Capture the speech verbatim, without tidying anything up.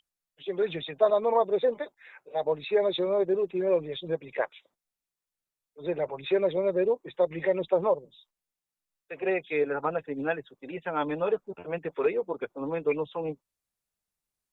Siempre dicho, si está la norma presente, la Policía Nacional de Perú tiene la obligación de aplicar. Entonces, la Policía Nacional de Perú está aplicando estas normas. ¿Usted cree que las bandas criminales utilizan a menores justamente por ello? Porque hasta el momento no son